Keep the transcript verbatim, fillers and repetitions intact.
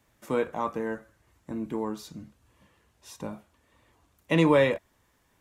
foot out there indoors and stuff. Anyway,